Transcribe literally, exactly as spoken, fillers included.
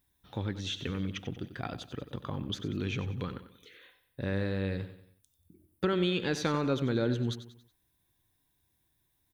acordes extremamente complicados para tocar uma música de Legião Urbana. É... Pra mim, essa é uma das melhores músicas